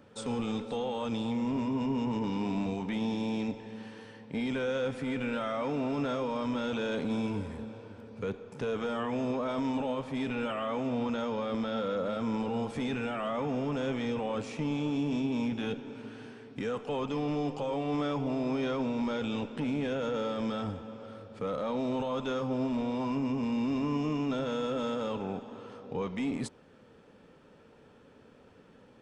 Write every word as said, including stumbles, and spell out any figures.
سلطان مبين إلى فرعون وملئه فاتبعوا أمر فرعون وما أمر فرعون برشيد يقدم قومه يوم القيامة فأوردهم النار وبئس